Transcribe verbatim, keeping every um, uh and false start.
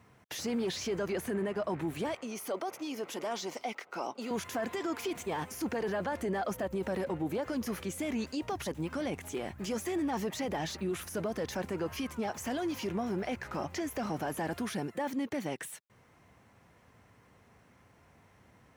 Przymierz się do wiosennego obuwia i sobotniej wyprzedaży w Ekko. Już czwartego kwietnia super rabaty na ostatnie pary obuwia, końcówki serii i poprzednie kolekcje. Wiosenna wyprzedaż już w sobotę czwartego kwietnia w salonie firmowym Ekko, Częstochowa za ratuszem, dawny Peweks.